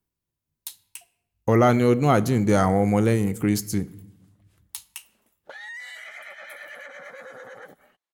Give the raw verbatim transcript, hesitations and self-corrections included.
Ọ̀la ni ọdún àjíǹde àwọn ọmọlẹ́yìn Kristi.